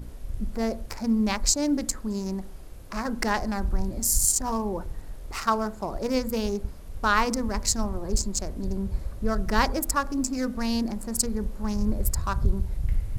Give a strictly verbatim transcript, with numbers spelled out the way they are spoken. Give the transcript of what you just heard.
the connection between our gut and our brain is so powerful. It is a bi-directional relationship, meaning your gut is talking to your brain, and sister, your brain is talking